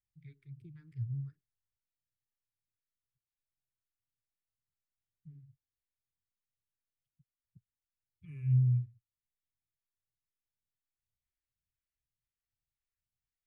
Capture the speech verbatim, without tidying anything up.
cái cái kỹ năng kiểu như vậy. Ừ. Ừ.